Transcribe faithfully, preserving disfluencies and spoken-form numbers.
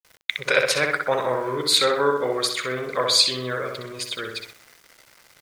The attack on our root server overstrained our senior administrator.